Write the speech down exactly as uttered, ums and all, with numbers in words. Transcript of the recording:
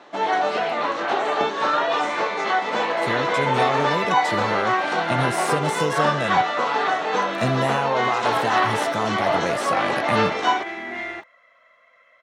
Character, and we all related to her and her cynicism, and and now a lot of that has gone by the wayside. And